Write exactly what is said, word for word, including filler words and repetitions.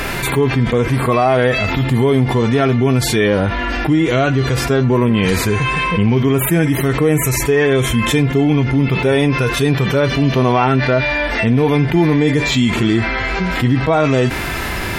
Ascolto in particolare a tutti voi un cordiale buonasera. Qui Radio Castel Bolognese, in modulazione di frequenza stereo sui centouno virgola trenta, centotré virgola novanta e novantuno megacicli. Chi vi parla è